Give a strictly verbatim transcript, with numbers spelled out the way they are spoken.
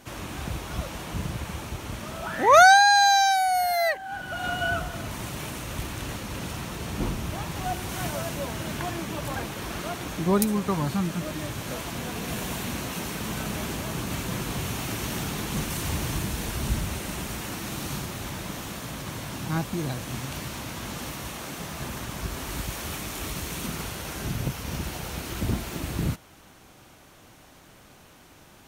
डोरी उल्टो भएछ नि त। हात्ती हात्ती